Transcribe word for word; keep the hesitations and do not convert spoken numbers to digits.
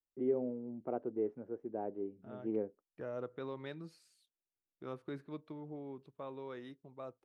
Seria um prato desse na sua cidade aí? Me Ah, diga. cara, pelo menos pelas coisas que tu, tu falou aí, com batata.